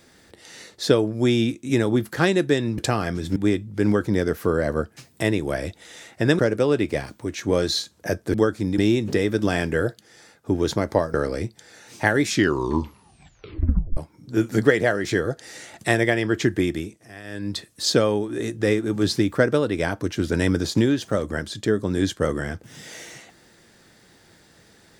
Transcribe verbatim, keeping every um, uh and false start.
So we, you know, we've kind of been time, we had been working together forever anyway. And then credibility gap, which was at the working to me and David Lander, who was my partner early, Harry Shearer, the, the great Harry Shearer, and a guy named Richard Beebe. And so it, they, it was the Credibility Gap, which was the name of this news program, satirical news program.